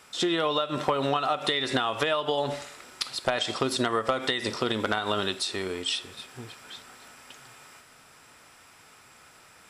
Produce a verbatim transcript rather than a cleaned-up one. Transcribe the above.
Studio eleven point one update is now available. This patch includes a number of updates, including but not limited to H D.